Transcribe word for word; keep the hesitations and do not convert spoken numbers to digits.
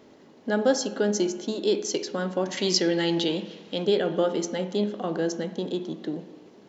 Number sequence is T eight six one four three zero nine J and date of birth is nineteenth August nineteen eighty two.